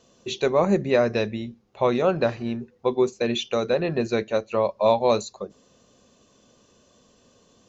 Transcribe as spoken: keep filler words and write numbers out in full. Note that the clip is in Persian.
اشتباه بیادبی پایان دهیم و گسترش دادن نزاکت را آغاز کنیم.